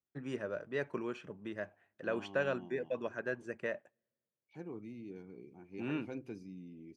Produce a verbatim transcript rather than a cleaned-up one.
بيها بقى، بياكل ويشرب بيها، لو اشتغل آه. بيقبض وحدات ذكاء. حلوة دي، يعني هي حاجة إمم. فانتزي